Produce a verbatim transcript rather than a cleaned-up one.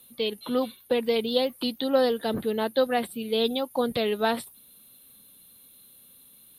del club perdería el título del Campeonato Brasileño contra el Vasco.